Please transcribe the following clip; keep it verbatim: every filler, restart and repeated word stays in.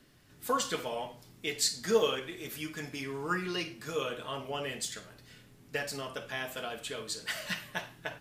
First of all, it's good if you can be really good on one instrument. That's not the path that I've chosen.